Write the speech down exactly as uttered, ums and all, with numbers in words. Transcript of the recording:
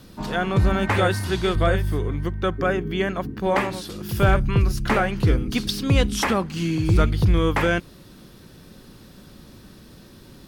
Er nur seine geistige Reife und wirkt dabei wie ein auf Pornos färbendes Kleinkind. Gib's mir jetzt, Stoggi, sag ich nur, wenn